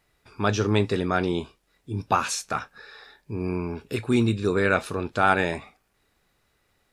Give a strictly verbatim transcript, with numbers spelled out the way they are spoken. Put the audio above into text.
maggiormente le mani in pasta mh, e quindi di dover affrontare